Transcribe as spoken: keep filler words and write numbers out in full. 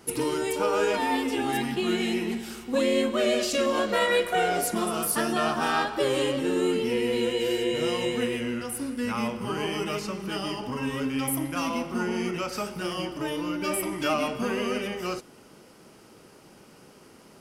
Good tidings we bring. We wish you a Merry Christmas and a Happy New Year. Now bring us some figgy pudding. Now bring us some figgy pudding. Now bring us some figgy pudding.